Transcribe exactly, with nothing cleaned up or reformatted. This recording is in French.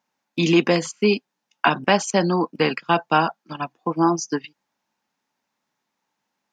Il est basé à Bassano del Grappa dans la province de Viterbo.